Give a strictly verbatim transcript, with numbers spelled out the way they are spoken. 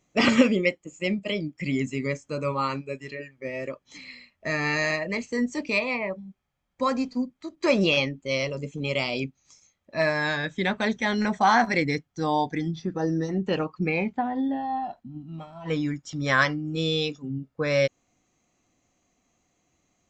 Mi mette sempre in crisi questa domanda, a dire il vero. Eh, nel senso che è un po' di tu- tutto e niente, lo definirei. Eh, fino a qualche anno fa avrei detto principalmente rock metal, ma negli ultimi anni comunque